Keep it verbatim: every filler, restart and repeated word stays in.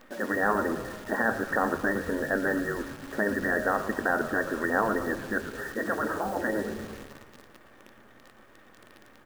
objective reality to have this conversation, and then you claim to be agnostic about objective reality. It's just, it's a withholding